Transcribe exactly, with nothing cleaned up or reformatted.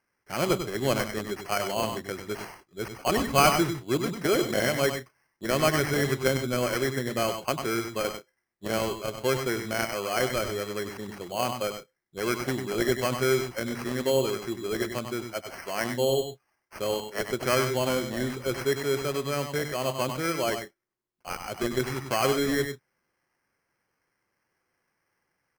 kind of the big one, I think, is Tai Long, because this this hunting class is really good, man. Like, you know, I'm not going to say we pretend to know everything about hunters, but, you know, of course there's Matt Ariza, who everybody seems to want, but there were two really good punters in the Senior Bowl. There were two really good punters at the Shrine Bowl. So if the Chargers want to use a sixth or seventh round pick on a punter, like, I think this is probably the year.